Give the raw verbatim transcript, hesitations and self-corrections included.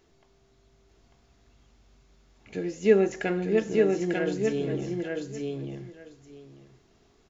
как сделать конверт сделать конверт на день рождения